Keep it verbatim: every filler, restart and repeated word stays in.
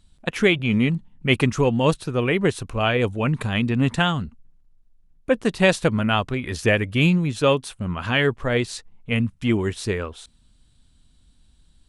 A trade union may control most of the labor supply of one kind in a town. But the test of monopoly is that a gain results from a higher price and fewer sales.